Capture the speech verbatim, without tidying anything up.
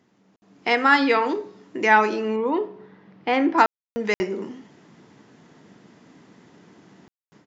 Emma Yong, Liao Yingru, and Pavanivelu.